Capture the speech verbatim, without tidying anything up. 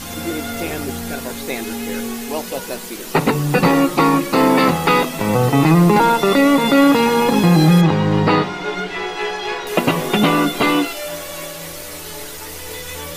Beginning ten, which is kind of our standard here. Well plus that Cedar.